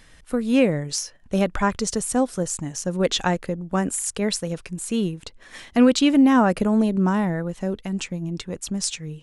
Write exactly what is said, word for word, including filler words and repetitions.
For years, they had practiced a selflessness of which I could once scarcely have conceived, and which even now I could only admire without entering into its mystery.